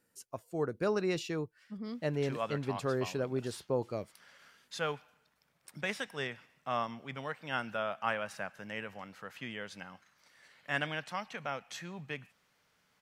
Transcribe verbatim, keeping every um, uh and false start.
affordability issue mm-hmm. and the in- inventory issue that we just spoke of. So basically, um, we've been working on the iOS app, the native one, for a few years now. And I'm going to talk to you about two big